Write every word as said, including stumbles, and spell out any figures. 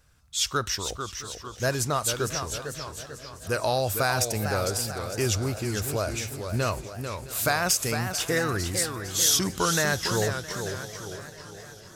scriptural. scriptural. That is not that scriptural. Is not scriptural. That all that fasting, all fasting does, does is weaken your flesh. flesh. No. no. Fasting, fasting carries, carries supernatural, supernatural